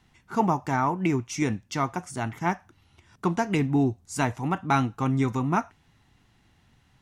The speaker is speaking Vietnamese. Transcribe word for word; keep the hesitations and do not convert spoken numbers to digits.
không báo cáo điều chuyển cho các dự án khác. Công tác đền bù, giải phóng mặt bằng còn nhiều vướng mắc.